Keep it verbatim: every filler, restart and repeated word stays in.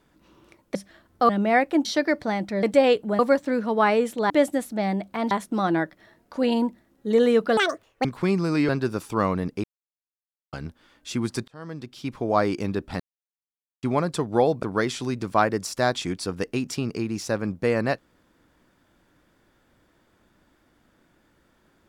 An American sugar planter, the date when overthrew Hawaii's last businessman and last monarch, Queen Liliuokalani. When Queen Liliuokalani ascended the throne in eighteen eighty-one, she was determined to keep Hawaii independent. She wanted to roll back the racially divided statutes of the eighteen eighty-seven Bayonet